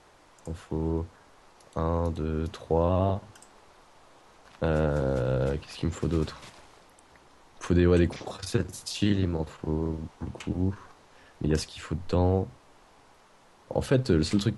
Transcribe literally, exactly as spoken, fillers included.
Il faut un, deux, trois. Euh, Qu'est-ce qu'il me faut d'autre? Il faut des, ouais, des compresseurs de style, il m'en faut beaucoup. Mais il y a ce qu'il faut dedans. En fait, le seul truc